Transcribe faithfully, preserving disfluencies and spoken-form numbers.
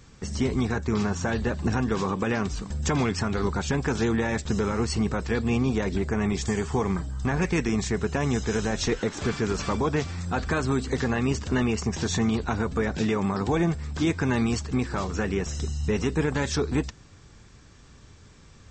Негатыўнае сальда гандлёвага балансу. Чаму Александр Лукашенко заявляе, што Беларусі не патрэбныя ніякія эканамічныя рэформы? На гэтыя ды іншыя пытанні ў перадачы «Экспертыза свабоды» адказваюць эканаміст, намеснік старшыні А Г П Леў Марголін і эканаміст Міхал Залескі. Вядзе перадачу Віт